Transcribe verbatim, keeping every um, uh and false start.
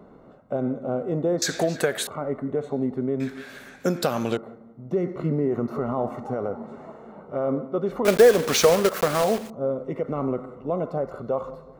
En uh, in deze context ga ik u desalniettemin een tamelijk deprimerend verhaal vertellen. Um, dat is voor een deel een persoonlijk verhaal. Uh, ik heb namelijk lange tijd gedacht